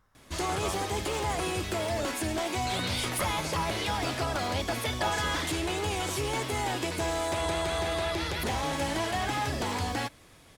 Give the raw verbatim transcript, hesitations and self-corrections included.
君に教えてあげた